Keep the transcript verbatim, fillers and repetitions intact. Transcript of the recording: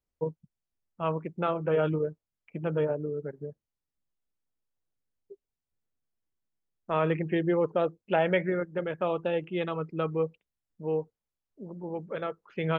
वो, हाँ वो कितना दयालु है, कितना दयालु है करके। हाँ लेकिन फिर भी वो उसका क्लाइमैक्स भी एकदम ऐसा होता है कि है ना, मतलब वो वो है ना,